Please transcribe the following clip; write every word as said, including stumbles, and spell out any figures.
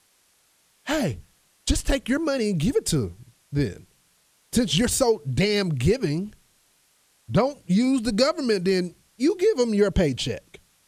hey, just take your money and give it to them then. Since you're so damn giving, don't use the government then. You give them your paycheck.